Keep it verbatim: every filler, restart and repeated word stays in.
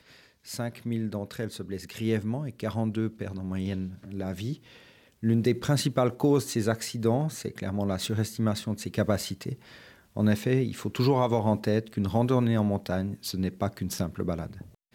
cinq mille d'entre elles se blessent grièvement et quarante-deux perdent en moyenne la vie. L'une des principales causes de ces accidents, c'est clairement la surestimation de ses capacités. En effet, il faut toujours avoir en tête qu'une randonnée en montagne, ce n'est pas qu'une simple balade.